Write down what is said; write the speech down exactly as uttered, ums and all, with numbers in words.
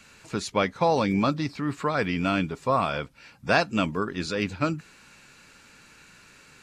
office by calling Monday through Friday, nine to five. That number is eight hundred